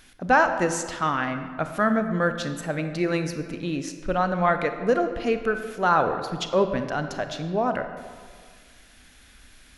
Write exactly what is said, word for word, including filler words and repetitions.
About this time, a firm of merchants having dealings with the East put on the market little paper flowers which opened on touching water.